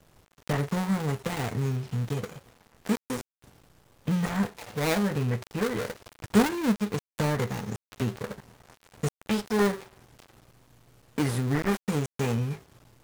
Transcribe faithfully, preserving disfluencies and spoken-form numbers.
Gotta go home like that and then you can get it. This is not quality material. Don't even get me started on the speaker. The speaker is rear-facing